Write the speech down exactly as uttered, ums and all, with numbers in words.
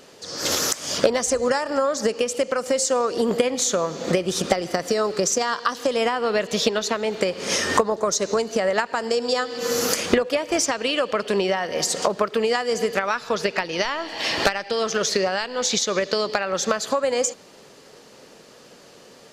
En asegurarnos de que este proceso intenso de digitalización, que se ha acelerado vertiginosamente como consecuencia de la pandemia, lo que hace es abrir oportunidades, oportunidades de trabajos de calidad para todos los ciudadanos y sobre todo para los más jóvenes.